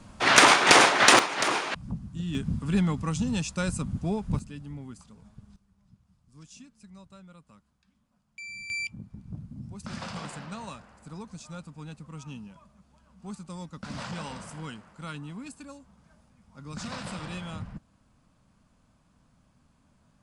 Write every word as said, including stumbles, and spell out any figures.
И время упражнения считается по последнему выстрелу. Звучит сигнал таймера так. После этого сигнала стрелок начинает выполнять упражнение. После того, как он сделал свой крайний выстрел, оглашается время